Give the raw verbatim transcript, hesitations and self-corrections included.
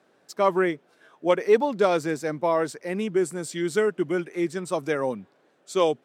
Discovery, what Able does is empowers any business user to build agents of their own. So